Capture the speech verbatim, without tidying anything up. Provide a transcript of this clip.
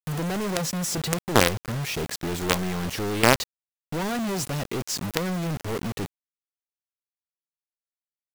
the many lessons to take away from Shakespeare's Romeo and Juliet, one is that it's very important to